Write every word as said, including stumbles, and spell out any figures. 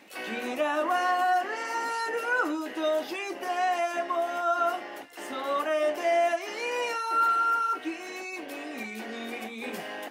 嫌われるとしてもそれでいいよ君に